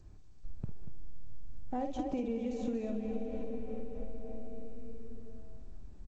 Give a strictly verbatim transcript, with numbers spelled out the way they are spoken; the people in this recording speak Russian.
а четыре рисуем.